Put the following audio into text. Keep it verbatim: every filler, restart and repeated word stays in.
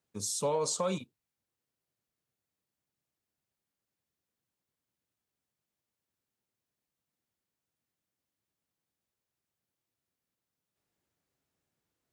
Só, só isso.